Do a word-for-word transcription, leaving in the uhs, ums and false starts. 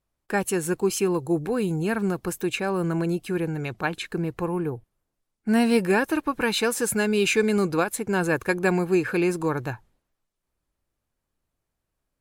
Катя закусила губу и нервно постучала на маникюренными пальчиками по рулю. Навигатор попрощался с нами еще минут двадцать назад, когда мы выехали из города.